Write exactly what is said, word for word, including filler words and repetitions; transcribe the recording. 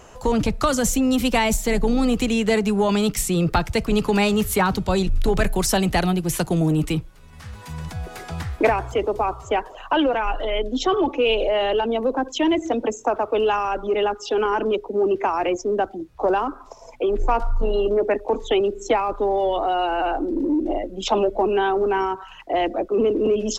con che cosa significa essere community leader di Women X Impact e quindi come è iniziato poi il tuo percorso all'interno di questa community. Grazie Topazia. Allora, eh, diciamo che eh, la mia vocazione è sempre stata quella di relazionarmi e comunicare sin da piccola, e infatti il mio percorso è iniziato eh, diciamo con una eh, negli